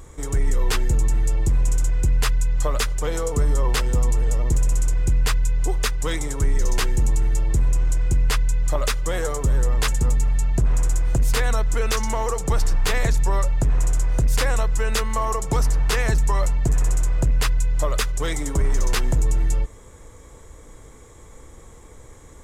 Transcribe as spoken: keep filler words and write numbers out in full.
Way yo, way yo, way yo. Hold up, way yo, way yo, way yo, way yo. Way yo, way yo, way yo, way yo. Hold up, way yo, way yo, way yo. Stand up in the motor, bust the dashboard. Stand up in the motor, bust the dashboard. Hold up, way yo, way yo, way yo.